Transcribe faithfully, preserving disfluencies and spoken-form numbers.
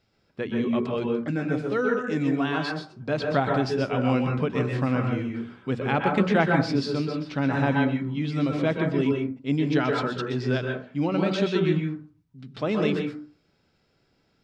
that you upload. And then the third and last best practice that I wanted to put in front of you with applicant tracking systems, trying to have you use them effectively in your job search, is that you want to make sure that you plainly